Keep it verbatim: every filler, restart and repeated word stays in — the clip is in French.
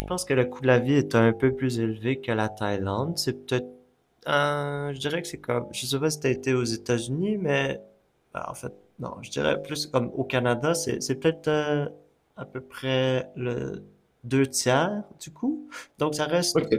Je pense que le coût de la vie est un peu plus élevé que la Thaïlande. C'est peut-être, euh, je dirais que c'est comme, je sais pas si t'as été aux États-Unis, mais ben, en fait, non, je dirais plus comme au Canada, c'est c'est peut-être euh, à peu près le deux tiers du coût. Donc ça reste Ok.